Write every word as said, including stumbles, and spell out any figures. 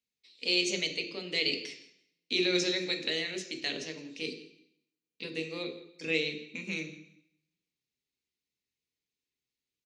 eh, se mete con Derek y luego se lo encuentra allá en el hospital, o sea, como que lo tengo re...